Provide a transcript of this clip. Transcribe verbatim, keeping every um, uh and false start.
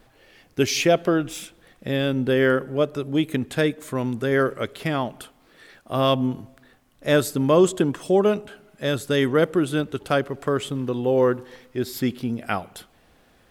the shepherds and their what the, we can take from their account um, as the most important, as they represent the type of person the Lord is seeking out.